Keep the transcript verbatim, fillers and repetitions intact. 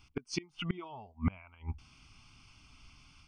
It seems to be all, Manning.